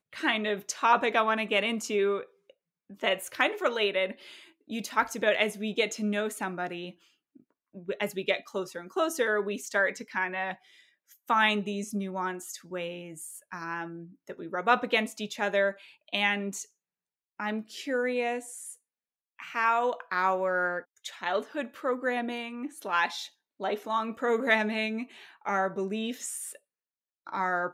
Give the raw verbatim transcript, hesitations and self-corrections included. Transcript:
kind of topic I want to get into that's kind of related. You talked about as we get to know somebody, as we get closer and closer, we start to kind of find these nuanced ways um, that we rub up against each other. And I'm curious how our childhood programming slash lifelong programming, our beliefs, our